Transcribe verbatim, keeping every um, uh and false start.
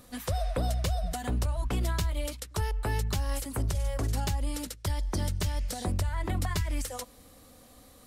But I'm broken hearted, cry, cry, cry since the day we parted. Touch, touch, touch, but I got nobody, so